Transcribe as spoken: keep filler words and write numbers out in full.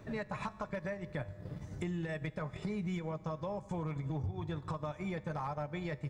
لن يتحقق ذلك إلا بتوحيد وتضافر الجهود القضائية العربية